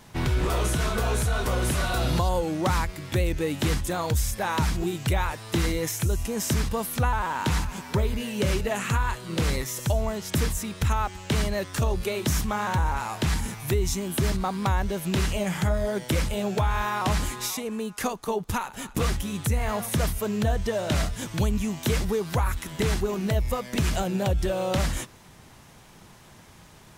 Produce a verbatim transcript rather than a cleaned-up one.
Rosa, Rosa, Rosa. Mo rock, baby, you don't stop. We got this, looking super fly. Radiator hotness, orange Tootsie Pop in a Colgate smile. Visions in my mind of me and her getting wild. Shimmy, Cocoa Pop, boogie down, fluff another. When you get with rock, there will never be another.